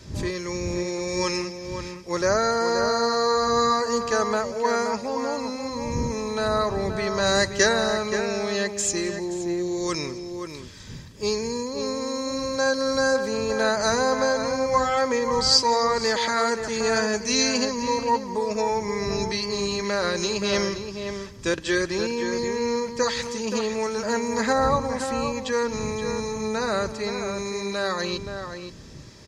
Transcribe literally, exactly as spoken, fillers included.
أولئك مأواهم النار بما كانوا يكسبون إن الذين آمنوا وعملوا الصالحات يهديهم ربهم بإيمانهم تجري من تحتهم الأنهار في جنات النعيم